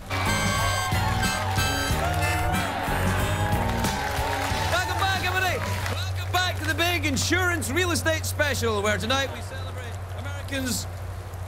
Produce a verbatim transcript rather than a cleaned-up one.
Welcome back, everybody. Welcome back to the big insurance real estate special, where tonight we celebrate Americans